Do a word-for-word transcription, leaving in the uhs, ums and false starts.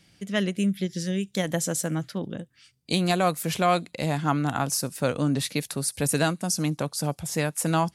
väldigt inflytelserika dessa senatorer. Inga lagförslag eh, hamnar alltså för underskrift hos presidenten som inte också har passerat senat.